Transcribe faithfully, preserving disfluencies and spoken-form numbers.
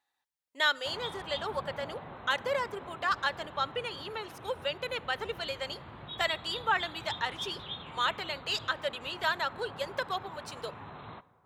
నా మేనేజర్లలో ఒకతను అర్ధరాత్రి పూట అతను పంపిన ఈమెయిల్స్కు వెంటనే బదులివ్వలేదని తన టీం వాళ్ళ మీద అరిచి, మాటలంటే అతడి మీద నాకు ఎంత కోపమొచ్చిందో.